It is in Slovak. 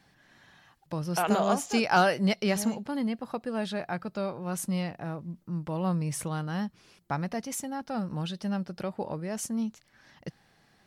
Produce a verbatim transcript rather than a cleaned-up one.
pozostalosti, ano. Ale ne, ja som úplne nepochopila, že ako to vlastne bolo myslené. Pamätáte si na to? Môžete nám to trochu objasniť?